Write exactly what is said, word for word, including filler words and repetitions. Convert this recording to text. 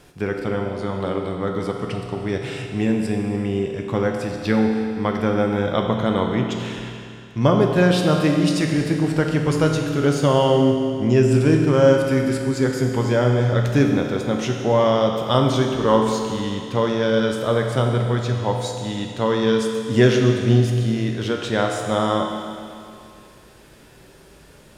Dyrektorem Muzeum Narodowego zapoczątkowuje między innymi kolekcję dzieł Magdaleny Abakanowicz. Mamy też na tej liście krytyków takie postaci, które są niezwykle w tych dyskusjach sympozjalnych aktywne. To jest na przykład Andrzej Turowski, to jest Aleksander Wojciechowski, to jest Jerzy Ludwiński, rzecz jasna.